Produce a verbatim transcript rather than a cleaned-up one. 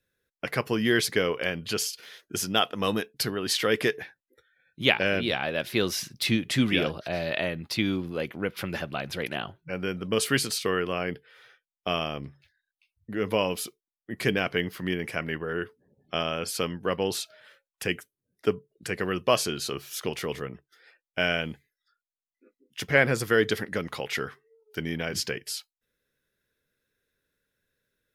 a couple of years ago, and just this is not the moment to really strike it. Yeah, and, yeah, that feels too too real yeah. uh, and too like ripped from the headlines right now. And then the most recent storyline um, involves kidnapping from Union Academy, where uh, some rebels take the take over the buses of school children. And Japan has a very different gun culture than the United States.